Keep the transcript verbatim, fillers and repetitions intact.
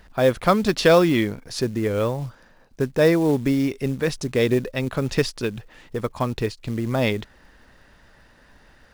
"I have come to tell you," said the Earl, "that they will be investigated and contested, if a contest can be made."